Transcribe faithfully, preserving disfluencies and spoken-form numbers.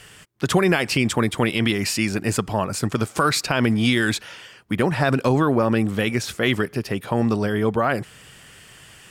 The twenty nineteen twenty twenty N B A season is upon us, and for the first time in years, we don't have an overwhelming Vegas favorite to take home the Larry O'Brien.